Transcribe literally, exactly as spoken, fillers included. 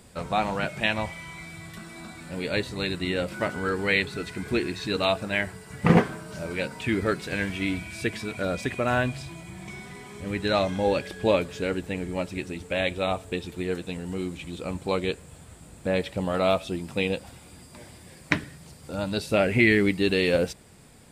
A vinyl wrap panel, and we isolated the uh, front and rear wave so it's completely sealed off in there. Uh, we got two Hertz Energy six uh, six by nines, and we did all Molex plugs. So everything, if you want to get these bags off, basically everything removes. You just unplug it, bags come right off, so you can clean it. On this side here, we did a uh,